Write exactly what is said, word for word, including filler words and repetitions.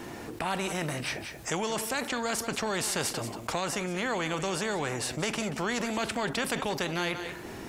body image. It will affect your respiratory system, causing narrowing of those airways, making breathing much more difficult at night